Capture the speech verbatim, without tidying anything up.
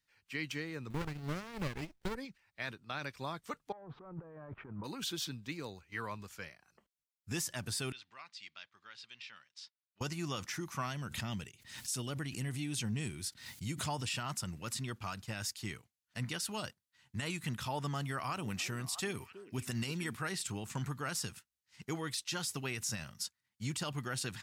J J in the morning line at eight thirty, and at nine o'clock, Football Sunday action, Malusis and Deal here on The Fan. This episode is brought to you by Progressive Insurance. Whether you love true crime or comedy, celebrity interviews or news, you call the shots on what's in your podcast queue. And guess what? Now you can call them on your auto insurance too with the Name Your Price tool from Progressive. It works just the way it sounds. You tell Progressive